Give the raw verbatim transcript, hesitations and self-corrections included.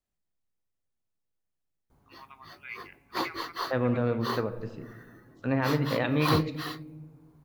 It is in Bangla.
হ্যাঁ বন্ধু, আমি বুঝতে পারতেছি। মানে আমি আমি